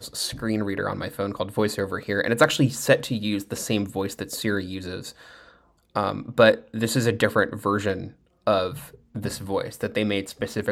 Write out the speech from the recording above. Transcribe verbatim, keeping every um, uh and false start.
screen reader on my phone called VoiceOver here, and it's actually set to use the same voice that Siri uses. Um, but this is a different version of this voice that they made specifically